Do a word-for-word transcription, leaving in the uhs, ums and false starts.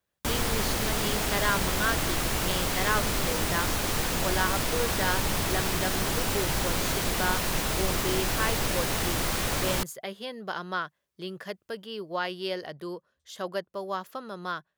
ꯏꯪ ꯂꯤꯁꯤꯡ ꯑꯅꯤ ꯇꯔꯥꯃꯉꯥꯒꯤ ꯃꯦ ꯇꯔꯥꯍꯨꯝꯗꯣꯢꯗ ꯀꯣꯂꯍꯥꯄꯨꯔꯗ ꯂꯝꯗꯝ ꯑꯗꯨꯕꯨ ꯀꯣꯟꯁꯤꯟꯕ ꯕꯣꯝꯕꯦ ꯍꯥꯏ ꯀꯣꯔꯠꯀꯤ ꯕꯦꯟꯆ ꯑꯍꯦꯟꯕ ꯑꯃ ꯂꯤꯡꯈꯠꯄꯒꯤ ꯋꯥꯌꯦꯜ ꯑꯗꯨ ꯁꯧꯒꯠꯄ ꯋꯥꯐꯝ ꯑꯃ